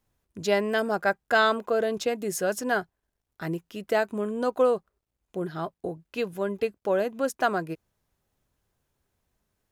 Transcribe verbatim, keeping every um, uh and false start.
जेन्ना म्हाका काम करनशें दिसचना आनी कित्याक म्हूण नकळो पूण हांव ओग्गी वणटींक पळयत बसतां मागीर.